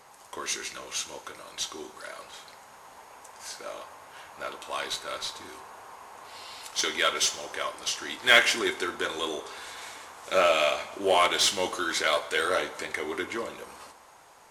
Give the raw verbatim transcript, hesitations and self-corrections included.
Of course, there's no smoking on school grounds, so that applies to us too. So you got to smoke out in the street. And actually, if there'd been a little uh, wad of smokers out there, I think I would have joined them.